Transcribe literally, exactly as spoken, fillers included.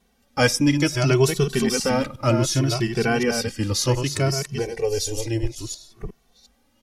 A Snicket le gusta utilizar alusiones literarias y filosóficas dentro de sus libros.